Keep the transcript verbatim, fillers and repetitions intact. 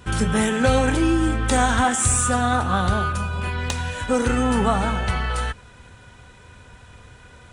Che bello Rita Hassan, Rua